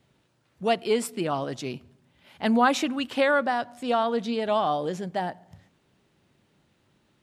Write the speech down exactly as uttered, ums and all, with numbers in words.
What is theology? And why should we care about theology at all? Isn't that